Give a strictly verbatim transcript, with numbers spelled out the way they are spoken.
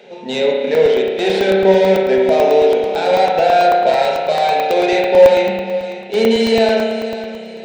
Неуклюжий пешеход и положит на вода по асфальту рекой, и неясно,